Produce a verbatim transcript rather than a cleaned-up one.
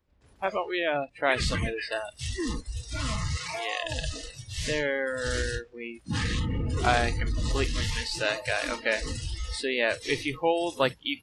How about we uh, try some of this out? Yeah. There we... I completely missed that guy. Okay. So yeah, if you hold, like, you,